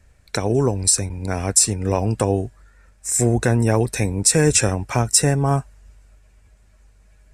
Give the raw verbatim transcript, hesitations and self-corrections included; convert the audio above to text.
九龍城衙前塱道附近有停車場泊車嗎